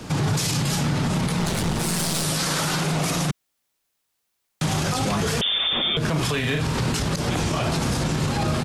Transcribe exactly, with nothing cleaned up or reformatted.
That's wonderful. Completed.